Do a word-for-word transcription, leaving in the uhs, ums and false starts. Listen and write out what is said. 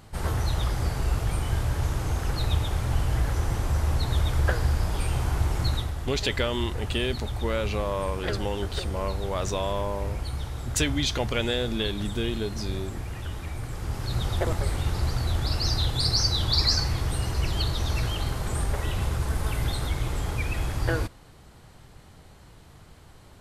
Moi j'étais comme, ok, pourquoi genre il y a du monde qui meurt au hasard? Tu sais, oui, je comprenais l'idée là du...